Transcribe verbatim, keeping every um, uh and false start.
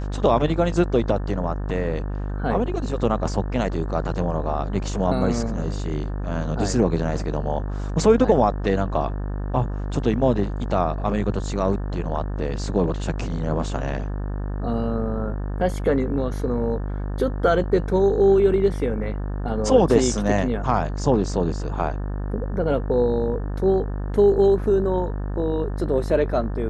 ちょっとアメリカにずっといたっていうのもあって、はい。アメリカでちょっとなんかそっけないというか、建物が、歴史もあうんまり少ないん。し、あの、ディはい。スるわけじゃないですけども、そういうとはい。こもあって、なんか、あ、ちょっと今までいたアメリカと違うっていうのもあって、すごい私は気になりましたね。ああ、確かにもうその、ちょっとあれって東欧寄りですよね。あの、そうで地すね。域的には。はい。そうです、そうです。はい。だだからこう、東、東欧風の、こう、ちょっとおしゃれ感という